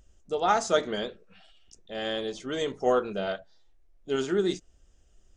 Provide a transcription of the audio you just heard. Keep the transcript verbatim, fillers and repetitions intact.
the last segment, and it's really important that there's really